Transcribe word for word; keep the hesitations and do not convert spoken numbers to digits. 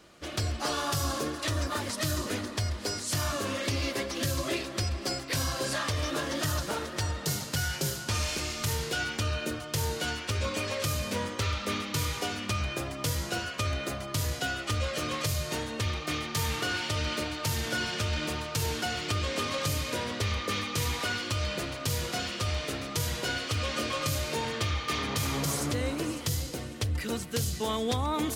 This boy wants